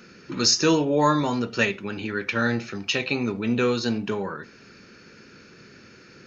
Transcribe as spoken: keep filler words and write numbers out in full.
It was still warm on the plate when he returned from checking the windows and doors.